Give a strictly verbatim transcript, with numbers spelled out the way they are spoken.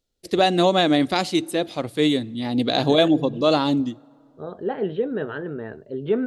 عرفت بقى ان هو ما ما ينفعش يتساب حرفيا، يعني بقى هواية لا الجيم، مفضلة عندي. اه لا الجيم يا معلم، الجيم